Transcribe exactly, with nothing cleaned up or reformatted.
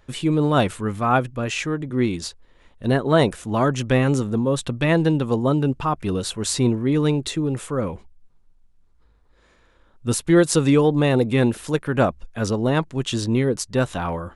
of human life revived by sure degrees, and at length large bands of the most abandoned of a London populace were seen reeling to and fro. The spirits of the old man again flickered up as a lamp which is near its death hour,